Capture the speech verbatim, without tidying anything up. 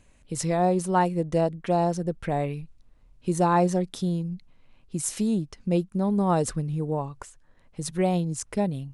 His hair is like the dead grass of the prairie. His eyes are keen. His feet make no noise when he walks. His brain is cunning.